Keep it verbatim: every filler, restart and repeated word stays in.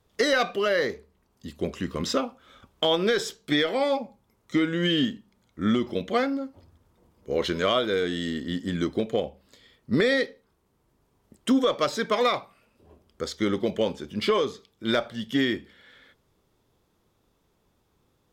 Et après, il conclut comme ça, en espérant que lui le comprenne. Bon, en général, il, il, il le comprend. Mais tout va passer par là. Parce que le comprendre, c'est une chose. L'appliquer,